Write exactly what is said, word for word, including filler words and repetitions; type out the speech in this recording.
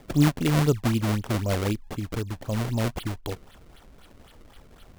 Weakly and obedient will my late teacher become my pupil.